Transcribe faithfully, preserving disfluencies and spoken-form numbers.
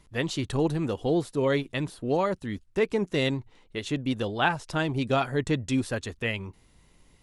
Then she told him the whole story and swore through thick and thin it should be the last time he got her to do such a thing.